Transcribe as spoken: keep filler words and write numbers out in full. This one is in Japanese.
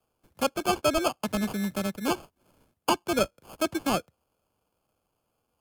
ポッドキャストでもお楽しみいただけます。Apple、Spotify、